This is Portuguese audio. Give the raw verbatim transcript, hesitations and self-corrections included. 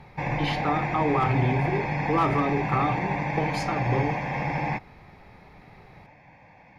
está ao ar livre, lavar o carro com sabão.